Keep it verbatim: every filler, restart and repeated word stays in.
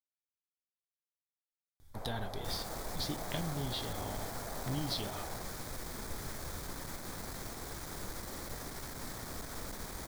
database. You see, amnesia or amnesia.